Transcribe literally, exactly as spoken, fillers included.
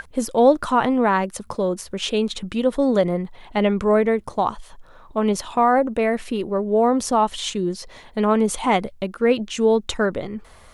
His old cotton rags of clothes were changed to beautiful linen and embroidered cloth. On his hard, bare feet were warm, soft shoes, and on his head a great jeweled turban.